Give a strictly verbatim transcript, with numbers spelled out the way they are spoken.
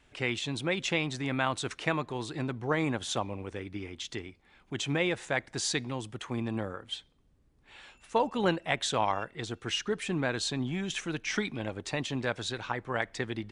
Medications may change the amounts of chemicals in the brain of someone with A D H D, which may affect the signals between the nerves. Focalin X R is a prescription medicine used for the treatment of attention deficit hyperactivity